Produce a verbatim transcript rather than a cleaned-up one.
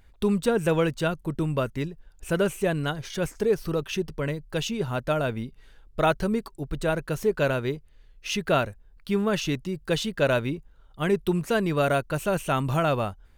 तुमच्या जवळच्या कुटुंबातील सदस्यांना शस्त्रे सुरक्षितपणे कशी हाताळावी, प्राथमिक उपचार कसे करावे, शिकार किंवा शेती कशी करावी आणि तुमचा निवारा कसा सांभाळावा.